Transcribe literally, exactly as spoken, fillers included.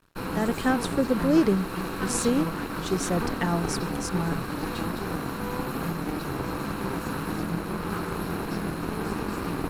"That accounts for the bleeding, you see," she said to Alice with a smile.